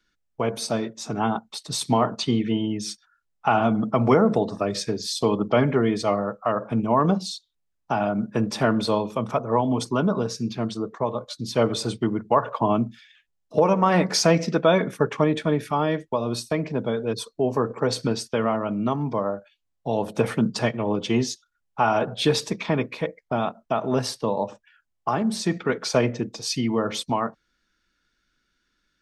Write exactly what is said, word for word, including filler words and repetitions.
websites and apps to smart T Vs um, and wearable devices. So the boundaries are, are enormous um, in terms of, in fact, they're almost limitless in terms of the products and services we would work on. What am I excited about for twenty twenty-five? Well, I was thinking about this over Christmas. There are a number of different technologies. Uh, just to kind of kick that, that list off, I'm super excited to see where smart